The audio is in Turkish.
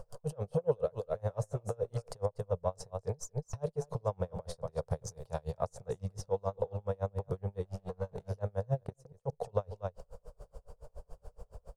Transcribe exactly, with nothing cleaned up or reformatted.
Hocam son olarak, olarak yani aslında ilk cevapta da bahsettiğiniz herkes kullanmaya başladı yapay zekayı. Aslında ilgisi olan olmayan bu bölümle ilgilenen, ilgilenmeyen herkesin çok kolay kolay